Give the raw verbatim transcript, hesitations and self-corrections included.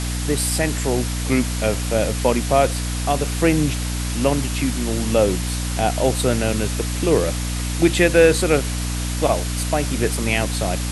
This central group of, uh, of body parts are the fringed longitudinal lobes, uh, also known as the pleura, which are the sort of, well, spiky bits on the outside.